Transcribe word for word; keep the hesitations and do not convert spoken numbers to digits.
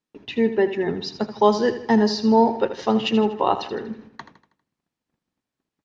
two bedrooms, a closet and a small but functional bathroom.